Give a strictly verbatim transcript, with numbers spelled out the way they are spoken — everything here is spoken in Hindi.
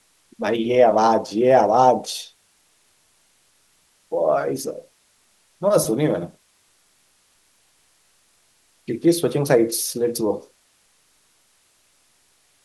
भाई ये आवाज, ये आवाज। भाई साहब। हाँ सुनी मैंने। क्योंकि स्विचिंग साइट्स, लेट्स गो।